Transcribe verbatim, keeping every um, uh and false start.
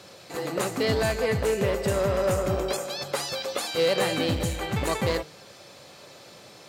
मोके लगे दिले जो ए रानी मोके